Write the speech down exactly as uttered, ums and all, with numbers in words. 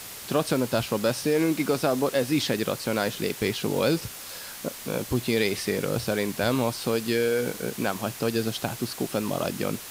racionalitásról beszélünk, igazából ez is egy racionális lépés volt Putyin részéről szerintem, az, hogy nem hagyta, hogy ez a status quo fenn maradjon.